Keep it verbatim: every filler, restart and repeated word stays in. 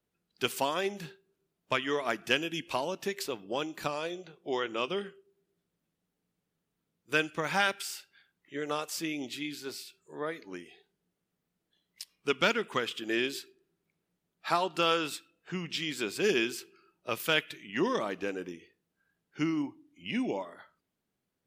defined by your identity politics of one kind or another, then perhaps you're not seeing Jesus rightly. The better question is, how does who Jesus is affect your identity, who you are?